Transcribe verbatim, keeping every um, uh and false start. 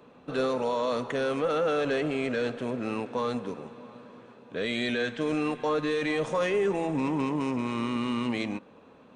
أدراك ما ليلة القدر ليلة القدر خير من